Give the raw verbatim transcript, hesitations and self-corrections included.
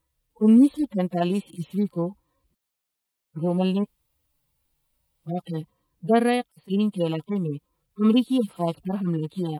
انیس سو پینتالیس عیسوی کو رومل نے واقع درہ قصرین کے علاقے میں امریکی افواج پر حملہ کیا